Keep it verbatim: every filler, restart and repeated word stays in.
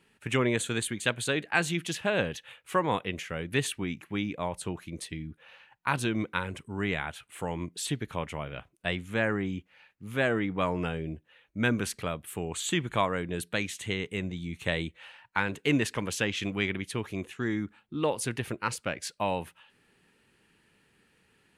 for joining us for this week's episode. As you've just heard from our intro, this week we are talking to Adam and Riyadh from Supercar Driver, a very, very well-known members club for supercar owners based here in the U K. And in this conversation, we're going to be talking through lots of different aspects of